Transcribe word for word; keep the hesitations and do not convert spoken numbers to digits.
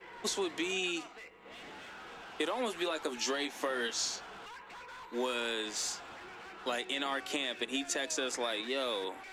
This would be, it'd almost be like if Dre First was like in our camp and he texts us like, yo,